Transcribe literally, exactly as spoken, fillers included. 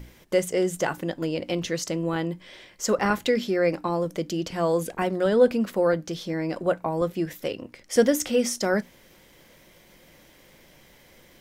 This is definitely an interesting one. So after hearing all of the details, I'm really looking forward to hearing what all of you think. So this case starts